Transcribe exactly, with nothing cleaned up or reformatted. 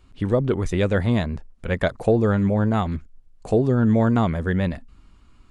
He rubbed it with the other hand, but it got colder and more numb, colder and more numb every minute.